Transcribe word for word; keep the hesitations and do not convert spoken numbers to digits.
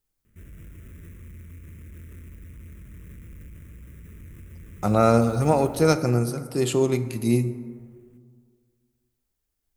انا زي ما قلت لك انا نزلت شغل الجديد.